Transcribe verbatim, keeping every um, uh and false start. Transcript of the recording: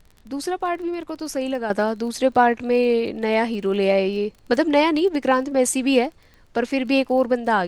दूसरा पार्ट भी मेरे को तो सही लगा था। दूसरे पार्ट में नया हीरो ले आए ये, मतलब नया नहीं, विक्रांत मैसी भी है पर फिर भी एक और बंदा आ